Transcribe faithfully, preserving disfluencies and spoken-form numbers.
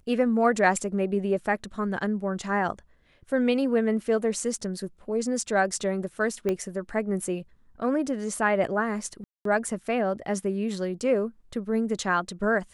Even more drastic may be the effect upon the unborn child, for many women fill their systems with poisonous drugs during the first weeks of their pregnancy, only to decide at last drugs have failed, as they usually do, to bring the child to birth.